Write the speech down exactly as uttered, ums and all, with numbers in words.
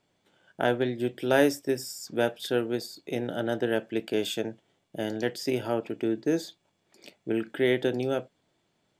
I will utilize this web service in another application, and let's see how to do this. We'll create a new app